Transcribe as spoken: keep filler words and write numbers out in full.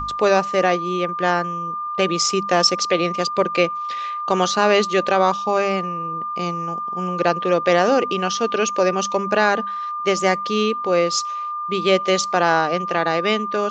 puedo hacer allí en plan de visitas, experiencias, porque como sabes, yo trabajo en, en un gran tour operador y nosotros podemos comprar desde aquí, pues, billetes para entrar a eventos.